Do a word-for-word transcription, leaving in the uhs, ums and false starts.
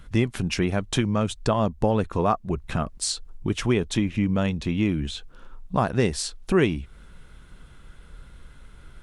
The infantry have two most diabolical upward cuts, which we are too humane to use. Like this. Three.